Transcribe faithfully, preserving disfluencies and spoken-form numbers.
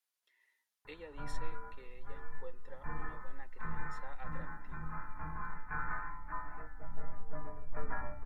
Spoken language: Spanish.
Ella dice que ella encuentra una buena crianza atractiva.